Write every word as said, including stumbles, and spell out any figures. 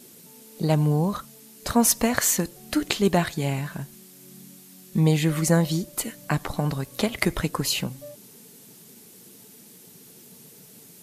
L'amour transperce toutes les barrières, mais je vous invite à prendre quelques précautions.